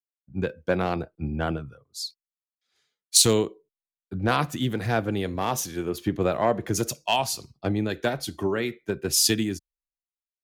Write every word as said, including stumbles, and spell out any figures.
been on none of those. So not to even have any animosity to those people that are, because that's awesome. I mean, like, that's great that the city is